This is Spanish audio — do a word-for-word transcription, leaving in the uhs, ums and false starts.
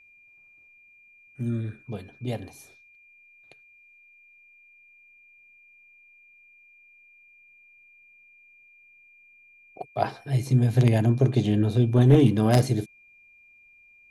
Mm, bueno, viernes. Ah, ahí sí me fregaron porque yo no soy bueno y no voy a decir